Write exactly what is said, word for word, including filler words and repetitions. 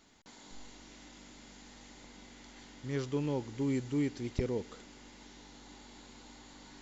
между ног дует дует ветерок.